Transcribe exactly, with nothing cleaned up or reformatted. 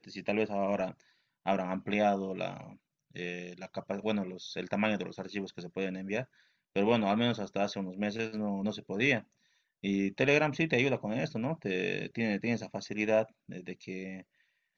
si tal vez ahora habrán ampliado la, eh, la capa, bueno, los, el tamaño de los archivos que se pueden enviar, pero bueno, al menos hasta hace unos meses no, no se podía. Y Telegram sí te ayuda con esto, ¿no? Te, tiene, tiene esa facilidad de, de que